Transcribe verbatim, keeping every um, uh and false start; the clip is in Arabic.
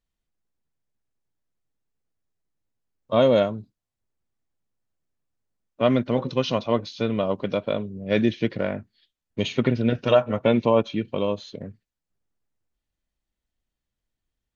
ايوه يا عم. فاهم، انت ممكن تخش مع اصحابك السينما او كده، فاهم؟ هي دي الفكره يعني. مش فكره ان انت رايح مكان تقعد فيه خلاص يعني.